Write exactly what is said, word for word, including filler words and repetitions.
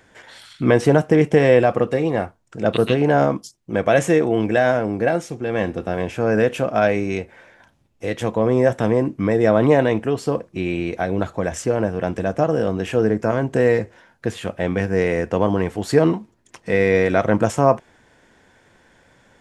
Mencionaste, viste, la proteína. La Ujú. proteína me parece un gran, un gran suplemento también. Yo, de hecho, hay, he hecho comidas también media mañana incluso y algunas colaciones durante la tarde donde yo directamente, qué sé yo, en vez de tomarme una infusión, eh, la reemplazaba